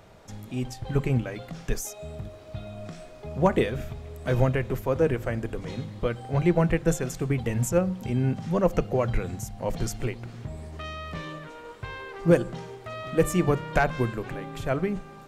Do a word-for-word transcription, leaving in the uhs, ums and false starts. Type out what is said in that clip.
each looking like this. What if I wanted to further refine the domain but only wanted the cells to be denser in one of the quadrants of this plate? Well, let's see what that would look like, shall we?